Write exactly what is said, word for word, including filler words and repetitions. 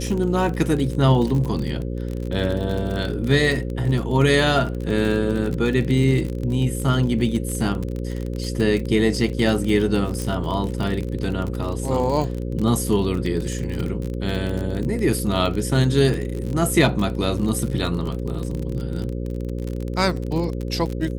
düşündüğümde hakikaten ikna oldum konuya. Ee, ve hani oraya e, böyle bir Nisan gibi gitsem, işte gelecek yaz geri dönsem, altı aylık bir dönem kalsam Oo. nasıl olur diye düşünüyorum. Ee, ne diyorsun abi? Sence nasıl yapmak lazım? Nasıl planlamak lazım bunu? Abi bu çok büyük